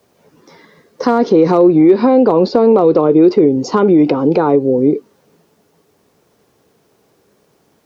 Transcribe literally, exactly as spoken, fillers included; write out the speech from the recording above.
他其後與香港商貿代表團參與簡介會